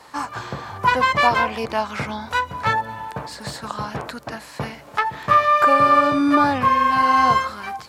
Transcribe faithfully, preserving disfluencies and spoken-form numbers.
de parler d'argent, ce sera tout à fait comme à la radio.